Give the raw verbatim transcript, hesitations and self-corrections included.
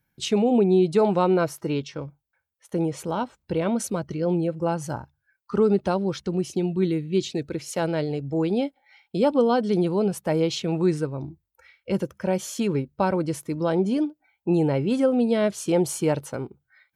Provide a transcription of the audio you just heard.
Почему мы не идем вам навстречу?» Станислав прямо смотрел мне в глаза. Кроме того, что мы с ним были в вечной профессиональной бойне, я была для него настоящим вызовом. Этот красивый, породистый блондин ненавидел меня всем сердцем.